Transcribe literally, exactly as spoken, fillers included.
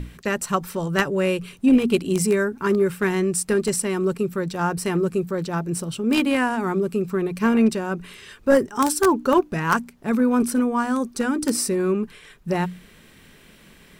That's helpful. That way you make it easier on your friends. Don't just say I'm looking for a job. Say I'm looking for a job in social media or I'm looking for an accounting job. But also go back every once in a while. Don't assume that